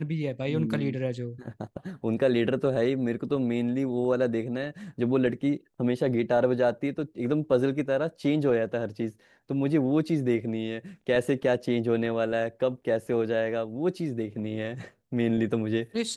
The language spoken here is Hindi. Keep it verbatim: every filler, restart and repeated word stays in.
भी है भाई, उनका लीडर है जो। हम्म। उनका लीडर तो है ही। मेरे को तो मेनली वो वाला देखना है जब वो लड़की हमेशा गिटार बजाती है तो एकदम पजल की तरह चेंज हो जाता है हर चीज। तो मुझे वो चीज देखनी है, कैसे क्या चेंज होने वाला है, कब कैसे हो जाएगा, वो चीज देखनी है मेनली तो मुझे।